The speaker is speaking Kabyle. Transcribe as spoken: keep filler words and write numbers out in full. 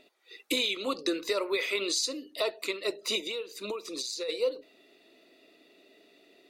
i yemmuden tirwiḥin-nsen akken ad tidir tmurt n Zzayer